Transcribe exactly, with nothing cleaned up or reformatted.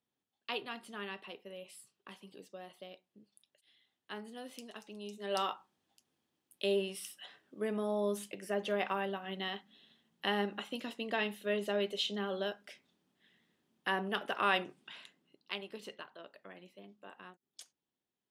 eight ninety-nine I paid for this. I think it was worth it. And another thing that I've been using a lot is Rimmel's Exaggerate eyeliner. Um, I think I've been going for a Zooey Deschanel look. Um, not that I'm any good at that look or anything, but um,